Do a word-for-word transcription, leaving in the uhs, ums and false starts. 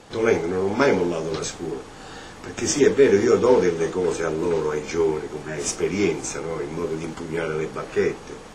Non ho mai mollato la scuola, perché sì, è vero, io do delle cose a loro, ai giovani, come esperienza, no? Il modo di impugnare le bacchette.